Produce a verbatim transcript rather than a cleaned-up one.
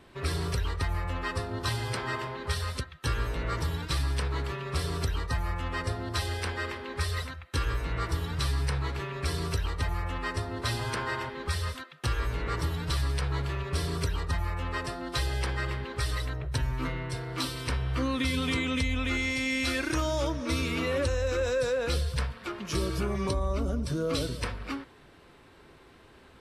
Lili, lili, romije, jodu mandar